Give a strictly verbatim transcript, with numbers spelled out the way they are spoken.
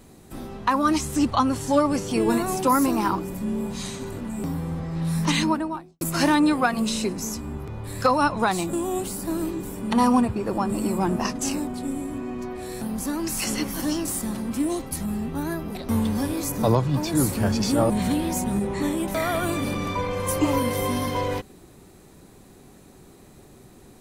I want to sleep on the floor with you when it's storming out. And I want to watch you put on your running shoes, go out running, and I want to be the one that you run back to. Because I love you. I love you too, Cassie Sal.